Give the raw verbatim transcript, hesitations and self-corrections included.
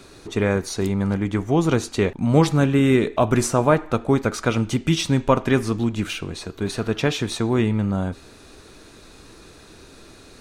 теряются именно люди в возрасте. Можно ли обрисовать такой, так скажем, типичный портрет заблудившегося? То есть это чаще всего именно...